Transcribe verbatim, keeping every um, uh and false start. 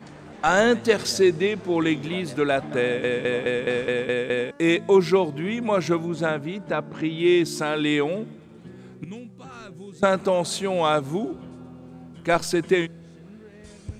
a intercédé pour l'Église de la terre. Et aujourd'hui, moi, je vous invite à prier Saint Léon, non pas à vos intentions à vous, car c'était une